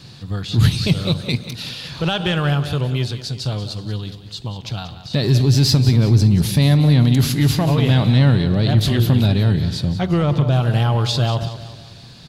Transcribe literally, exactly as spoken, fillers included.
University. Really? So. But I've been around fiddle music since I was a really small child. So. Is, was this something that was in your family? I mean, you're, you're from oh, the yeah. mountain area, right? You're, you're from that area. So I grew up about an hour south